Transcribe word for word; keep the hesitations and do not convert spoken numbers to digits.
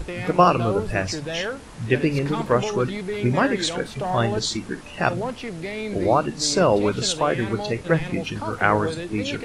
At the bottom of the passage, dipping into the brushwood, we might expect to find a secret cabin, a wadded cell where the spider would take refuge in her hours of leisure.